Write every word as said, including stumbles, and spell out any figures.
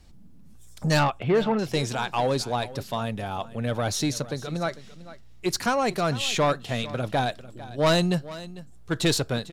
Now, here's one of the things that I always like to find out whenever I see something. I mean, like, it's kind of like on Shark Tank, but I've got one participant